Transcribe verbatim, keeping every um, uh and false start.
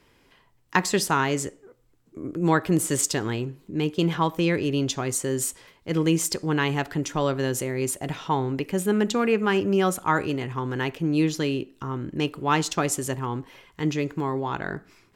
Exercise more consistently, making healthier eating choices, at least when I have control over those areas at home, because the majority of my meals are eaten at home, and I can usually um, make wise choices at home and drink more water.